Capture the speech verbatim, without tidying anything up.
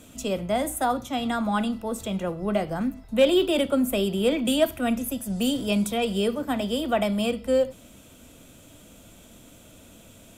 சேர்ந்த south China morning post என்ற ஊடகம் வெளியிட்டிருக்கும் செய்தியில் D F twenty six B என்ற ஏவுகணையை வடமேற்கு